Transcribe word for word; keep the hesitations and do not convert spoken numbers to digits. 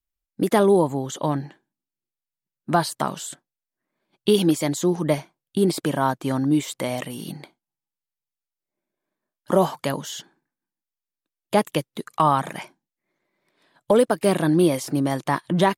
Mitä luovuus on? Vastaus. Ihmisen suhde inspiraation mysteeriin. Rohkeus. Kätketty aarre. Olipa kerran mies nimeltä Jack